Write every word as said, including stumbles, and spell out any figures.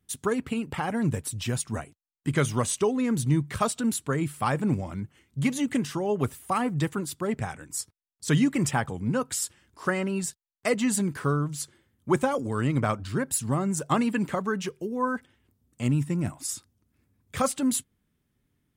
Spray paint pattern that's just right. Because Rust-Oleum's new Custom Spray five in one gives you control with five different spray patterns. So you can tackle nooks, crannies, edges, and curves without worrying about drips, runs, uneven coverage, or anything else. Custom